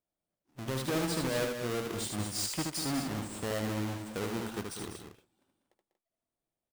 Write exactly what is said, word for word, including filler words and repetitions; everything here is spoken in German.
Das ganze Werkbild ist mit Skizzen und Formeln vollgekritzelt.